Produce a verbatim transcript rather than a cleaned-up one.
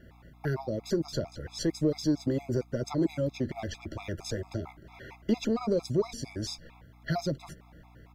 And like synthesizer, six voices means that that's how many notes you can actually play at the same time. Each one of those voices has a